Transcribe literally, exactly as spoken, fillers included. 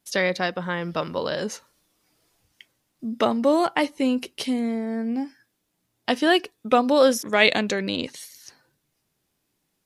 stereotype behind Bumble is? Bumble, I think, can... I feel like Bumble is right underneath